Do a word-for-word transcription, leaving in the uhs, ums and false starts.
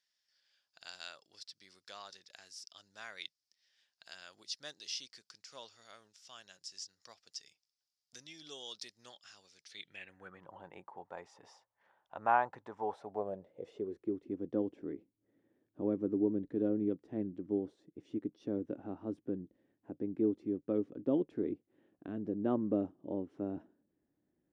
uh, was to be regarded as unmarried, uh, which meant that she could control her own finances and property. The new law did not, however, treat men and women on an equal basis. A man could divorce a woman if she was guilty of adultery. However, the woman could only obtain a divorce if she could show that her husband had been guilty of both adultery and a number of uh,